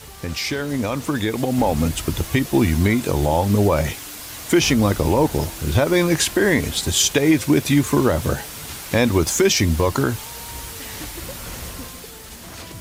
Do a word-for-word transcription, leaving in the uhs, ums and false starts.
and sharing unforgettable moments with the people you meet along the way. Fishing like a local is having an experience that stays with you forever. And with Fishing Booker,